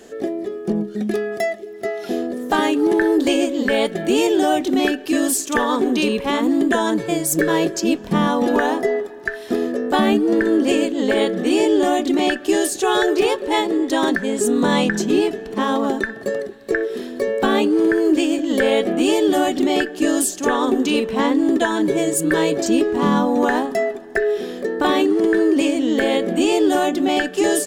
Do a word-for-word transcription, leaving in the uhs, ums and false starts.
Finally, let the Lord make you strong. Depend on His mighty power. Finally, let the Lord make you strong. Depend on His mighty power. Finally, let the Lord make you strong. Depend on His mighty power. Finally, let the Lord make you strong.